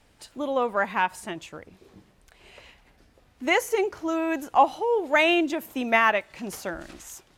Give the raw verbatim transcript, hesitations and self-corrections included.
a little over a half century. This includes a whole range of thematic concerns.